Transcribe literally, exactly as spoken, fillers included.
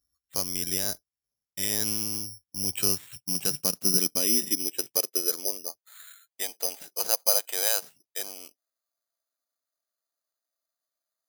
familia en muchos, muchas partes del país y muchas partes del mundo. Y entonces, o sea, para que veas, en